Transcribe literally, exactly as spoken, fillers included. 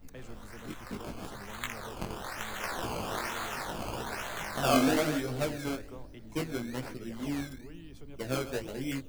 يهدد كل المصريين بهذا العيد